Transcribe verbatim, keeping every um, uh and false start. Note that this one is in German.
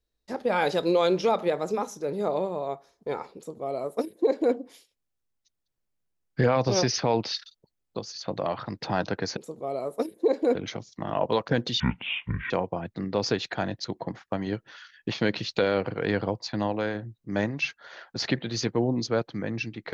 Ich habe ja, ich habe einen neuen Job. Ja, was machst du denn? Ja, oh, ja, so war das. Ja, das Ja, ist halt, das ist halt auch ein Teil der so war das. Gesellschaft. Ne? Aber da könnte ich nicht arbeiten. Da sehe ich keine Zukunft bei mir. Ich bin wirklich der eher rationale Mensch. Es gibt ja diese bewundernswerten Menschen, die